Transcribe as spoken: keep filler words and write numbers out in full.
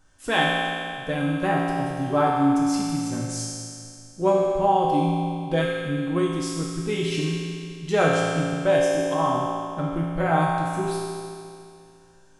fact than that of dividing the citizens. One party that in greatest reputation judged it best to arm and prepare to